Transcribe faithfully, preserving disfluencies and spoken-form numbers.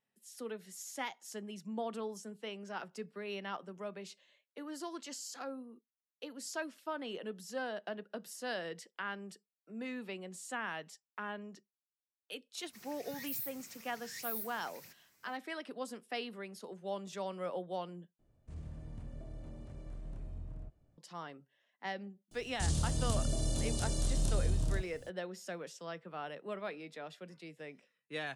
sort of sets and these models and things out of debris and out of the rubbish. It was all just so, it was so funny and absurd and absurd and moving and sad. And it just brought all these things together so well. And I feel like it wasn't favouring sort of one genre or one time. Um, but yeah, I thought, it, I just thought it was brilliant and there was so much to like about it. What about you, Josh? What did you think? Yeah,